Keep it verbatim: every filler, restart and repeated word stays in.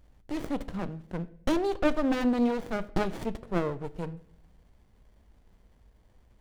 This had come from any other man than yourself, I should quarrel with him.